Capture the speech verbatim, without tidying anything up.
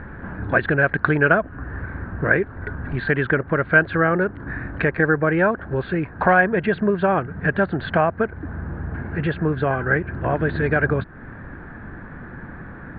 Well, he's going to have to clean it up, right? He said he's going to put a fence around it, kick everybody out. We'll see. Crime, it just moves on. It doesn't stop it. It just moves on, right? Obviously, they got to go.